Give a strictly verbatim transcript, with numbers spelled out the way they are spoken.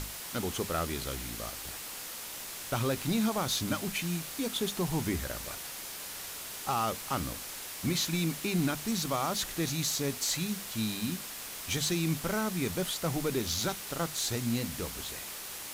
Nebo co právě zažíváte. Tahle kniha vás naučí, jak se z toho vyhrabat. A ano, myslím i na ty z vás, kteří se cítí, že se jim právě ve vztahu vede zatraceně dobře.